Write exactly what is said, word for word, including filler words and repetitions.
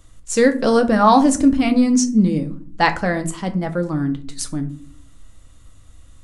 Sir Philip and all his companions knew that Clarence had never learned to swim.